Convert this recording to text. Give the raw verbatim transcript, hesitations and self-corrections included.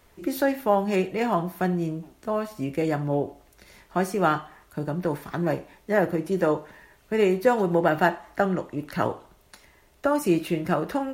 必須放棄呢項訓練多時嘅任務。海斯話佢感到反胃，因為佢知道佢哋將會冇辦法登陸月球。當時全球通